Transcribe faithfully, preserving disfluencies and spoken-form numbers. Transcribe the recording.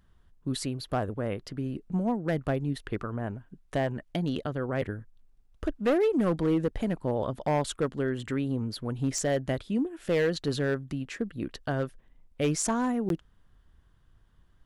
who seems, by the way, to be more read by newspaper men than any other writer, put very nobly the pinnacle of all Scribbler's dreams when he said that human affairs deserved the tribute of a sigh which